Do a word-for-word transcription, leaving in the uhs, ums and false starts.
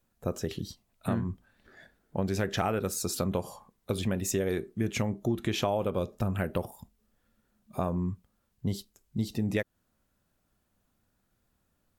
tatsächlich. Mhm. Ähm, und ist halt schade, dass das dann doch, also ich meine, die Serie wird schon gut geschaut, aber dann halt doch ähm, nicht, nicht in der